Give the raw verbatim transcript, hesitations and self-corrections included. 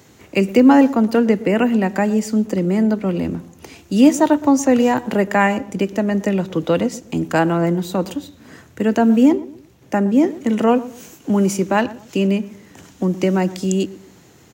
El tema del control de perros en la calle es un tremendo problema y esa responsabilidad recae directamente en los tutores, en cada uno de nosotros, pero también, también el rol municipal tiene un tema aquí